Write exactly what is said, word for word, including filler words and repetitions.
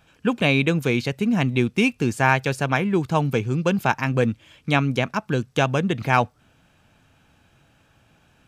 Lúc này, đơn vị sẽ tiến hành điều tiết từ xa cho xe máy lưu thông về hướng bến phà An Bình nhằm giảm áp lực cho bến Đình Khao.